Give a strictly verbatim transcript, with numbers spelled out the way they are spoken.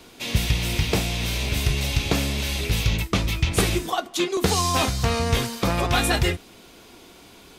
C'est du propre qu'il nous faut. Faut pas que ça dé...